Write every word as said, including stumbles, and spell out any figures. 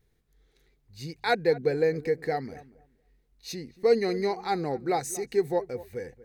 Dzi aɖe gbe le ŋkekea me, tsi ƒe nyɔnyɔ anɔ blaasiekɛ-vɔ-eve.